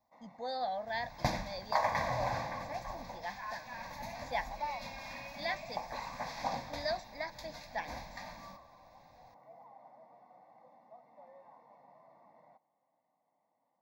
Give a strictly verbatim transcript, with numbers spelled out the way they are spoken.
y puedo ahorrar irme de viaje. ¿Sabes en qué gastan? Se hacen las cejas, los, las pestañas.